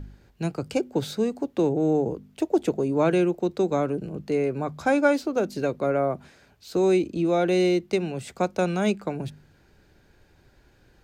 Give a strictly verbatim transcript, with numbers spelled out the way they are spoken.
なんか結構そういうことをちょこちょこ言われることがあるので、まあ、海外育ちだからそう言われても仕方ないかもしれない。